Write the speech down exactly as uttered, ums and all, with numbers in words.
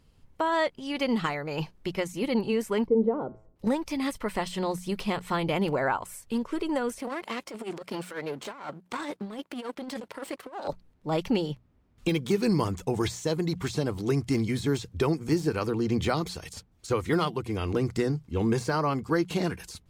But you didn't hire me because you didn't use LinkedIn Jobs. LinkedIn has professionals you can't find anywhere else, including those who aren't actively looking for a new job, but might be open to the perfect role, like me. In a given month, over seventy percent of LinkedIn users don't visit other leading job sites. So if you're not looking on LinkedIn, you'll miss out on great candidates